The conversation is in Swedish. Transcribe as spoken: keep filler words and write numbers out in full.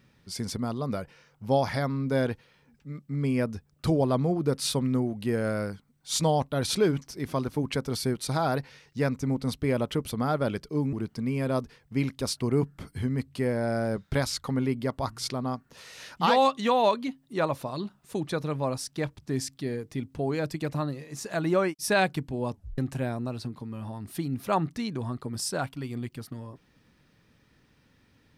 sinsemellan där. Vad händer med tålamodet som nog eh, snart är slut ifall det fortsätter att se ut så här gentemot en spelartrupp som är väldigt ung och rutinerad. Vilka står upp? Hur mycket press kommer ligga på axlarna? Ja, jag i alla fall fortsätter att vara skeptisk till Poya. Jag tycker att han är, eller jag är säker på att en tränare som kommer ha en fin framtid och han kommer säkerligen lyckas nå